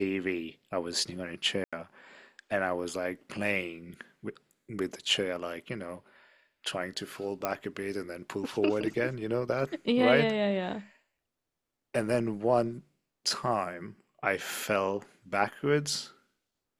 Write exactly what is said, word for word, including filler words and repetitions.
T V. I was sitting on a chair, and I was like playing with with the chair, like, you know, trying to fall back a bit and then pull forward again. You know that, Yeah, right? yeah, yeah, yeah. And then one time I fell backwards,